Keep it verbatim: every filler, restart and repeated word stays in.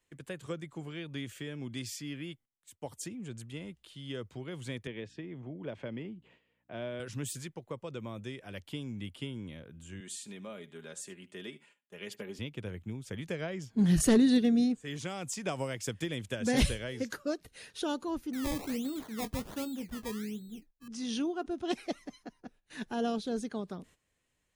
Et peut-être redécouvrir des films ou des séries sportives, je dis bien, qui euh, pourraient vous intéresser, vous, la famille. Euh, je me suis dit, pourquoi pas demander à la king des kings du cinéma et de la série télé, Thérèse Parisien, qui est avec nous. Salut Thérèse. Salut Jérémy. C'est gentil d'avoir accepté l'invitation, ben, Thérèse. Écoute, je suis en confinement chez nous, je vois personne depuis comme dix jours à peu près. Alors, je suis assez contente.